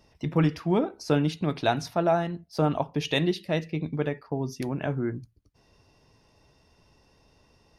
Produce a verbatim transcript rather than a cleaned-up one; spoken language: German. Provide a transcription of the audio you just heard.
Die Politur soll nicht nur Glanz verleihen, sondern auch Beständigkeit gegenüber der Korrosion erhöhen.